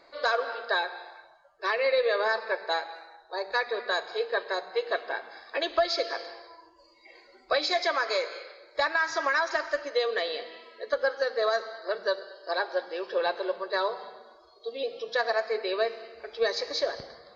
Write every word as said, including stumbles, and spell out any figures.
दारू पितात, घाणेरडे व्यवहार करतात, बायका ठेवतात, हे करतात ते करतात आणि पैसे खातात, पैशाच्या मागे. त्यांना असं म्हणावंच लागतं की देव नाहीये. तर घर जर देवा घर जर घरात जर देव ठेवला तर लोक म्हणते अहो तुम्ही तुमच्या घरात ते देव आहेत पण तुम्ही असे कसे वाटतात.